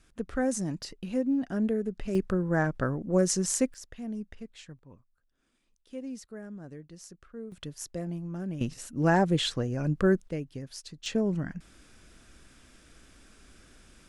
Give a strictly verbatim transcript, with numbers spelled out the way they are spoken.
The present, hidden under the paper wrapper, was a six-penny picture book. Kitty's grandmother disapproved of spending money lavishly on birthday gifts to children.